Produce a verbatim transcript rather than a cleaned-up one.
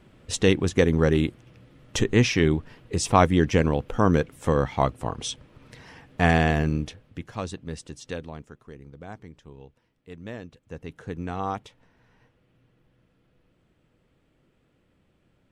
the state was getting ready to issue its five-year general permit for hog farms. And because it missed its deadline for creating the mapping tool, it meant that they could not